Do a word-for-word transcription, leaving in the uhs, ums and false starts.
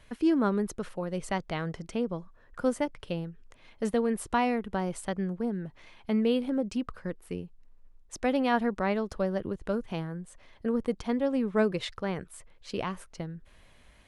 A few moments before they sat down to table, Cosette came, as though inspired by a sudden whim, and made him a deep curtsy. Spreading out her bridal toilet with both hands, and with a tenderly roguish glance, she asked him,